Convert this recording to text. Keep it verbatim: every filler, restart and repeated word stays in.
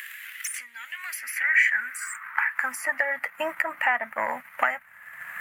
Synonymous assertions are considered incompatible by